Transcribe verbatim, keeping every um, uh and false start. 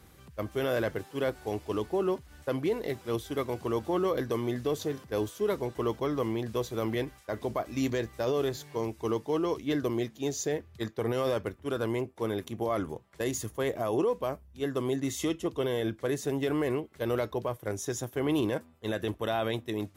campeona de la Apertura con Colo-Colo, también el Clausura con Colo-Colo, el dos mil doce el Clausura con Colo-Colo, el dos mil doce también la Copa Libertadores con Colo-Colo y el dos mil quince el torneo de Apertura también con el equipo Albo. De ahí se fue a Europa y el dos mil dieciocho con el Paris Saint-Germain ganó la Copa Francesa Femenina en la temporada veinte